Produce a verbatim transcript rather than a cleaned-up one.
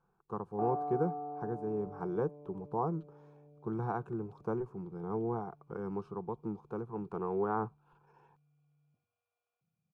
كرفانات كده، حاجة زي محلات ومطاعم، كلها أكل مختلف ومتنوع، آه، مشروبات مختلفة متنوعة.